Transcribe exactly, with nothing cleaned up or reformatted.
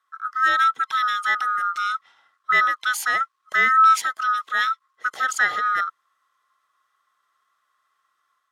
Very pretty 잡았는데 내 느낌에 내용이 섞이니까 흑화사했네.